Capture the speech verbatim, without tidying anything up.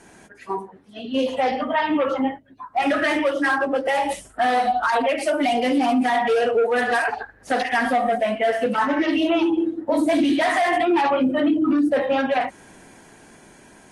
ये endocrine portion है। Endocrine portion आपको पता है islets of Langerhans are there over the substance of the pancreas के बाहर लगी हैं, उससे बीटा सेल्स जो है वो इंसुलिन प्रोड्यूस करते हैं।